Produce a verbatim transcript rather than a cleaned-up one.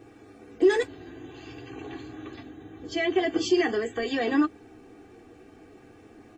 Non è... C'è anche la piscina dove sto io e non ho...